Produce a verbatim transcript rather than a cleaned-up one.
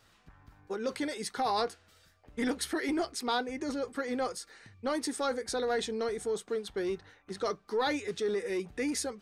But looking at his card, he looks pretty nuts, man. He does look pretty nuts. ninety-five acceleration, ninety-four sprint speed. He's got great agility, decent